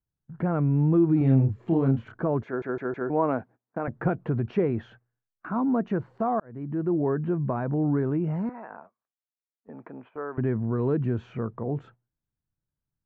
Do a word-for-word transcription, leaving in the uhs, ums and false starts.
kind of movie-influenced culture want to kind of cut to the chase. How much authority do the words of Bible really have in conservative religious circles?